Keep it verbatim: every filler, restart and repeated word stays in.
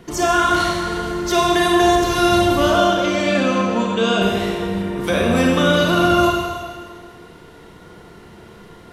Trong đêm đơn thương vỡ yêu cuộc đời vẹn nguyên mơ